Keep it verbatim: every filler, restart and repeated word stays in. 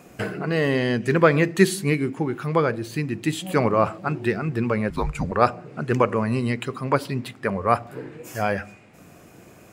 아니 디노방에 티스 게 코게 강바가지 신디 티스 정으로 안디 안 디노방에 좀 정으로 안 된바도 아니 게 강바 신 직정으로 야야